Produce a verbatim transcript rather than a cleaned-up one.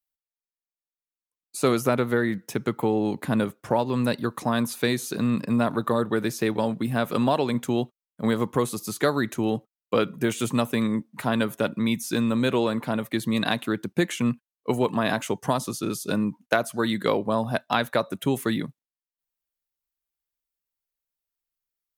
So is that a very typical kind of problem that your clients face in, in that regard, where they say, well, we have a modeling tool and we have a process discovery tool, but there's just nothing kind of that meets in the middle and kind of gives me an accurate depiction of what my actual process is. And that's where you go, well, I've got the tool for you.